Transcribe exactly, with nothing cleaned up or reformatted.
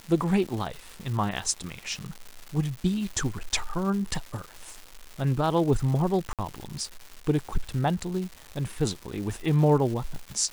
The great life, in my estimation, would be to return to Earth and battle with mortal problems, but equipped mentally and physically with immortal weapons.